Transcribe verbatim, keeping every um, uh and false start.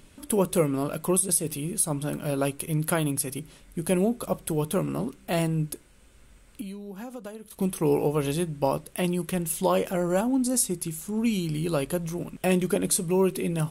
to a terminal across the city, something uh, like in Kaining City. You can walk up to a terminal and you have a direct control over the jetbot, and you can fly around the city freely like a drone, and you can explore it in a